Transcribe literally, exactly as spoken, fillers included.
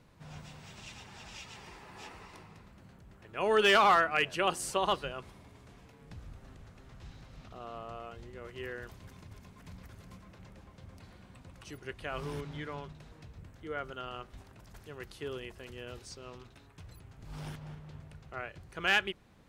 I know where they are. I just saw them. Uh, you go here. Jupiter Calhoun, you don't, you haven't, uh, you never killed anything yet, so. Alright, come at me.